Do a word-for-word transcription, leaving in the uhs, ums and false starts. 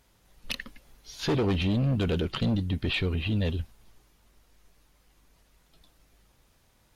C'est l'origine de la doctrine dite du péché originel.